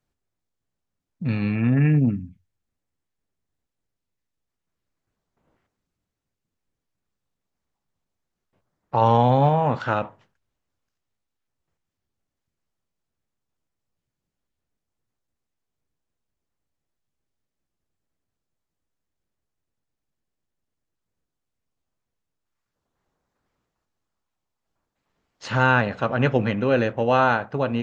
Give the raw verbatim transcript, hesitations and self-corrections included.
อืมอ๋อครับใช่ครับอันนี้ผมเห็นด้วยเลยเพราะว่าทุกวันนี้